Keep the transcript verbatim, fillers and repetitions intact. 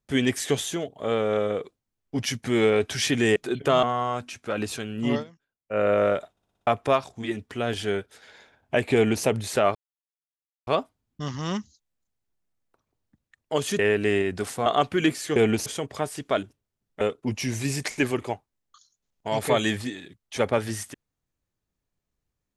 peu une excursion euh, où tu peux euh, toucher les. Ok. t'as un- Tu peux aller sur une île Ouais. euh, à part où il y a une plage euh, avec euh, le sable du Sahara. Mhm. Ensuite, les, les dauphins, un peu l'excursion, euh, l'excursion principale euh, où tu visites les volcans. Ok. Enfin, les vi- tu vas pas visiter.